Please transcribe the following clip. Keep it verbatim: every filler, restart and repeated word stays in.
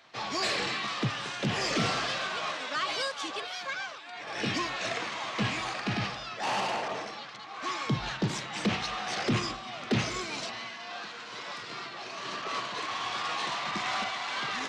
Right hook, he can fly.